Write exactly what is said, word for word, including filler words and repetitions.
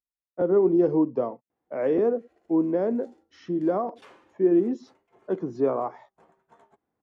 Arraw n Yahuda: Ɛir, Unan, Cila, Firis akked Ziraḥ.